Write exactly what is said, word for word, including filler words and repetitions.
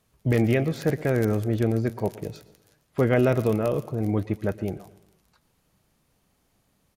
Vendiendo cerca de dos millones de copias, fue galardonado con el multiplatino.